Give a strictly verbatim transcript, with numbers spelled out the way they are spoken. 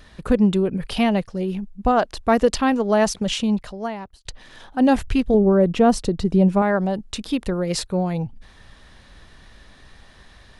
I couldn't do it mechanically, but by the time the last machine collapsed, enough people were adjusted to the environment to keep the race going.